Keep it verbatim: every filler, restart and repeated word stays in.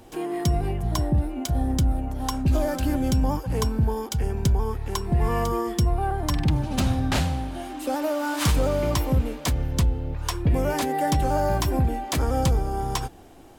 Give me one time, one time, one time. Oh yeah, give me more and more and more and more. Charlie want to for me, more than you can do for me. Uh.